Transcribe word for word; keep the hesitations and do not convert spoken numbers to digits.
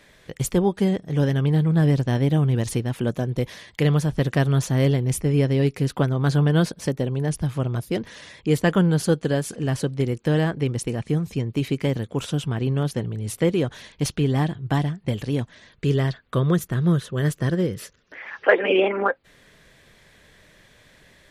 Este buque lo denominan una verdadera universidad flotante. Queremos acercarnos a él en este día de hoy, que es cuando más o menos se termina esta formación. Y está con nosotras la subdirectora de Investigación Científica y Recursos Marinos del Ministerio, es Pilar Vara del Río. Pilar, ¿cómo estamos? Buenas tardes. Pues muy bien, muy...